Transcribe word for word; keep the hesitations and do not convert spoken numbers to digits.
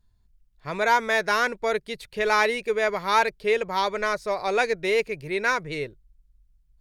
हमरा मैदान पर किछु खेलाड़ीक व्यवहार खेल भावनासँ अलग देखि घृणा भेल।